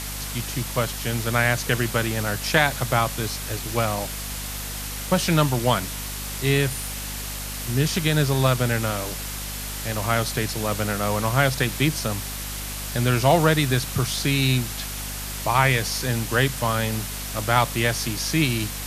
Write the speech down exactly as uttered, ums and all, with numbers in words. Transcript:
ask you two questions, and I ask everybody in our chat about this as well. Question number one, if Michigan is eleven and oh and Ohio State's eleven and oh and Ohio State beats them, and there's already this perceived bias in grapevine about the S E C,